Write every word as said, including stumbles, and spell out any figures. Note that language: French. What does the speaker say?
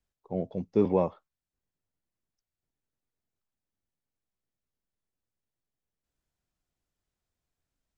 qu'on qu'on peut voir.